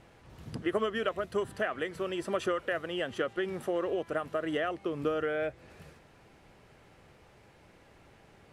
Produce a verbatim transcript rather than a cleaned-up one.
Vi kommer att bjuda på en tuff tävling, så ni som har kört även i Enköping får återhämta rejält under